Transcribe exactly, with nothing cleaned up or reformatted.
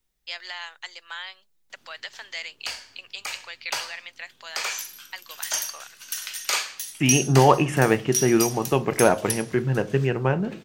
y habla alemán, te puedes defender en, en, en, en cualquier lugar mientras puedas algo básico. Sí, no, y sabes que te ayuda un montón, porque va, por ejemplo, imagínate mi hermana,